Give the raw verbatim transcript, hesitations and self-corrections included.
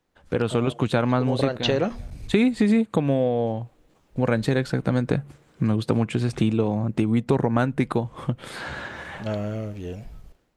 pero suelo Como, escuchar más como música. ranchera. Sí, sí, sí, como, como ranchera exactamente. Me gusta mucho ese estilo antiguito, romántico. Ah, bien.